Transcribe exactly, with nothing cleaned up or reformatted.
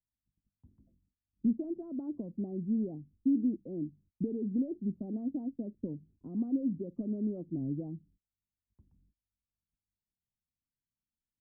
The Central Bank of Nigeria (C B N) dey regulate the financial sector and manage the economy of Naija.